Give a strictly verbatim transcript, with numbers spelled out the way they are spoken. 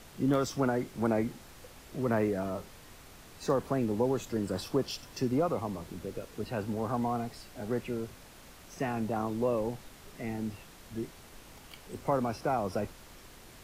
You notice when I when I when I uh, started playing the lower strings, I switched to the other humbucking pickup, which has more harmonics, a richer sound down low, and the part of my style is I